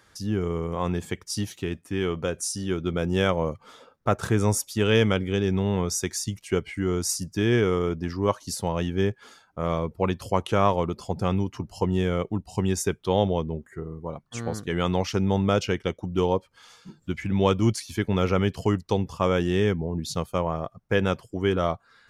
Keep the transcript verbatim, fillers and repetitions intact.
Euh, un effectif qui a été euh, bâti euh, de manière euh, pas très inspirée malgré les noms euh, sexy que tu as pu euh, citer, euh, des joueurs qui sont arrivés euh, pour les trois quarts le trente et un août ou le premier, euh, ou le premier septembre, donc euh, voilà, je mmh. pense qu'il y a eu un enchaînement de matchs avec la Coupe d'Europe depuis le mois d'août, ce qui fait qu'on n'a jamais trop eu le temps de travailler. Bon, Lucien Favre a à peine à trouver la